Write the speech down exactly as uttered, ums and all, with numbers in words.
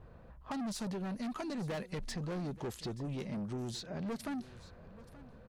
خانم صادقیان، امکان دارید در ابتدای گفتگوی امروز لطفاً